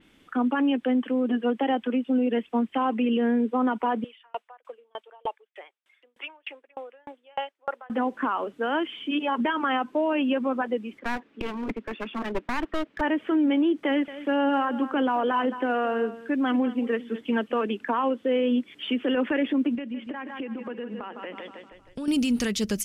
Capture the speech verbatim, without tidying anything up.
campanie pentru dezvoltarea turismului responsabil în zona Padi și a Parcului Natural Apuseni. În primul și în primul rând e vorba de o cauză și abia mai apoi e vorba de distracție, muzică și așa mai departe, care sunt menite să aducă la oaltă cât mai mulți dintre susținătorii cauzei și să le ofere și un pic de distracție după dezbatere. Unii dintre cetățenii